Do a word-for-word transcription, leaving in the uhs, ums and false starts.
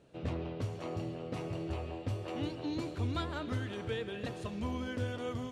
Mm-mm, come on, pretty baby, let's move it in a groove.